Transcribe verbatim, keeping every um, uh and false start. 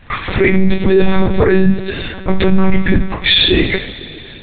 ffrind fwyafrif, a dyna'r peth pwysig.